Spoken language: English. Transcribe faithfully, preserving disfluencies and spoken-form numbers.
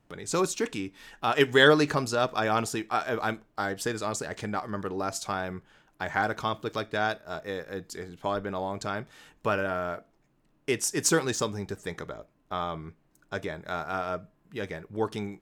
So it's tricky. Uh, it rarely comes up. I honestly, I, I'm, I say this honestly, I cannot remember the last time I had a conflict like that. Uh, it, it, it's probably been a long time, but uh, it's it's certainly something to think about. Um, again, uh, uh, again, working